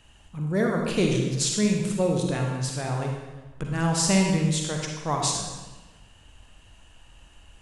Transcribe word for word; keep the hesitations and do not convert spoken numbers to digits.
On rare occasions, a stream flows down this valley, but now sand dunes stretch across it.